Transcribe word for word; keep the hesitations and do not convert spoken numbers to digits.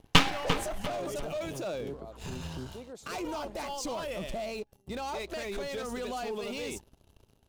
It's a photo. I'm not that short, okay? You know, I've met Craig in real life, but he's